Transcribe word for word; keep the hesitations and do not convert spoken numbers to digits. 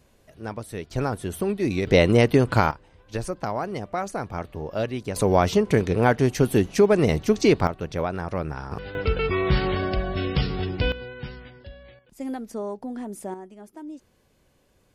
Number Kenan to Songdu Yube Nedunka, Jasatawan Parsan Parto, Erigas Washington, Ngatu Chuzu Chubane, Jukji Parto Jawana Rona. Singnam to Kung Hamsa, the